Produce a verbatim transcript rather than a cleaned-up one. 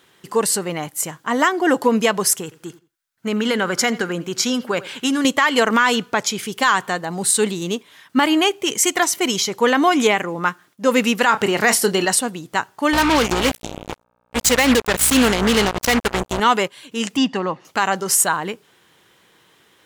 di Corso Venezia, all'angolo con via Boschetti. Nel millenovecentoventicinque, in un'Italia ormai pacificata da Mussolini, Marinetti si trasferisce con la moglie a Roma, dove vivrà per il resto della sua vita con la moglie e le figlie, ricevendo persino nel millenovecentoventinove il titolo paradossale